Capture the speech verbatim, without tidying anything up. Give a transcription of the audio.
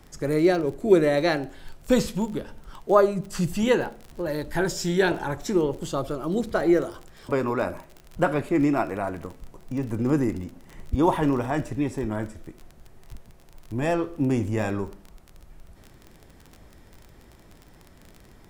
iskareeyaan oo ku wadaagaan Facebook oo ay tifiyada kala siiyaan aragtidooda ku saabsan amuurta iyada baynu leedahay dhaqankeena inaan ilaalino iyo dadnimadeeni iyo waxaynu lahaan jirnay saynu lahaan jirnay meel meediyaalo